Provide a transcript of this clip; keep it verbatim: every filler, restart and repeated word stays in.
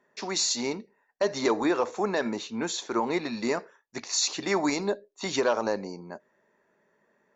wis sin ad d-yawi ɣef unamek n usefru ilelli deg tsekliwin tigraɣlanin.